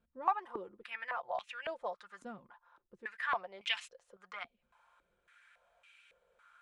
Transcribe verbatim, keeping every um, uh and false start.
Robin Hood became an outlaw through no fault of his own, but through the common injustice of the day.